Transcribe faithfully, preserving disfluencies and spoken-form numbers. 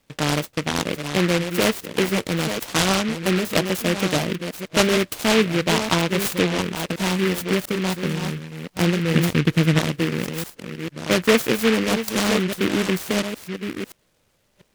God has provided, and there just isn't enough time in this episode today for me to tell you about all the stories of how He has gifted my family and the ministry because of our obedience. There just isn't enough time to even sit